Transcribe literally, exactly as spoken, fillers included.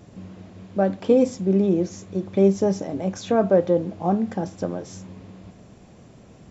But Case believes it places an extra burden on customers.